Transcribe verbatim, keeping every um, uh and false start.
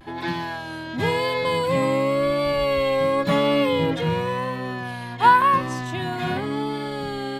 Believe me, dear, it's true.